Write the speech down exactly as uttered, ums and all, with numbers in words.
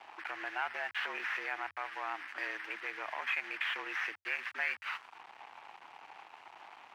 Promenadę przy ulicy Jana Pawła drugiego osiem i przy ulicy Pięknej.